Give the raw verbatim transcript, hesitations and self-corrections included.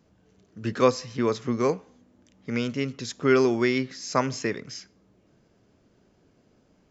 because he was frugal he maintained to squirrel away some savings